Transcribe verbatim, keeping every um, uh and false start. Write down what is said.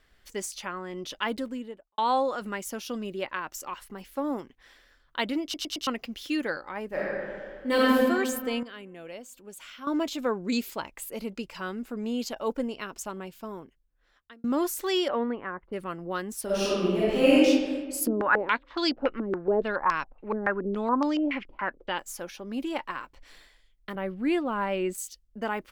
this challenge, I deleted all of my social media apps off my phone. I didn't check on a computer either. Now, the first thing I noticed was how much of a reflex it had become for me to open the apps on my phone. I'm mostly only active on one social media page, so I actually put my weather app where I would normally have kept that social media app. And I realized that I